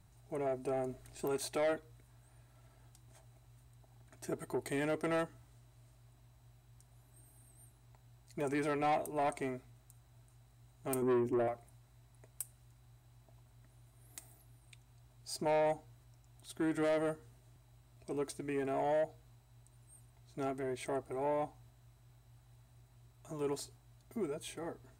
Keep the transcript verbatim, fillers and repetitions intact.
what I've done. So let's start. Typical can opener. Now these are not locking. None of these lock. Small screwdriver. What looks to be an awl. It's not very sharp at all. A little. Ooh, that's sharp.